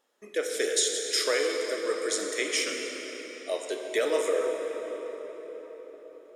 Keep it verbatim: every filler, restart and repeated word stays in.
The fist trailed a representation of the Delaware.